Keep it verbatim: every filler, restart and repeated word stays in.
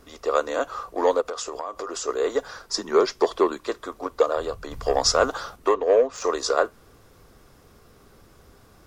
méditerranéen où l'on apercevra un peu le soleil. Ces nuages, porteurs de quelques gouttes dans l'arrière-pays provençal, donneront sur les Alpes